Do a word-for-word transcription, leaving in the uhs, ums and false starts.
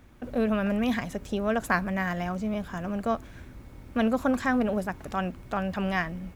เออทำไมมันไม่หายสักทีว่ารักษามานานแล้วใช่ไหมคะแล้วมันก็มันก็ค่อนข้างเป็นอุปสรรคตอนตอนทำงาน